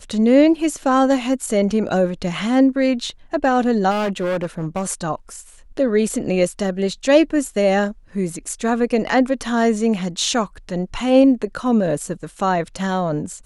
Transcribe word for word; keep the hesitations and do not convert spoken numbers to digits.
afternoon, his father had sent him over to Hanbridge about a large order from Bostock's, the recently established drapers there, whose extravagant advertising had shocked and pained the commerce of the Five Towns.